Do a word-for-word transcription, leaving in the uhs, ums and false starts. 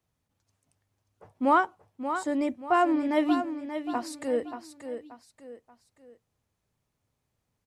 Moi, moi, ce n'est pas mon avis, parce que, parce que, parce que, parce que.